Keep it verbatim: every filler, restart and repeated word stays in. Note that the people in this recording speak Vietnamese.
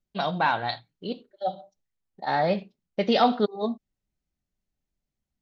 mà ông bảo là ít cơ. Đấy, thế thì ông cứ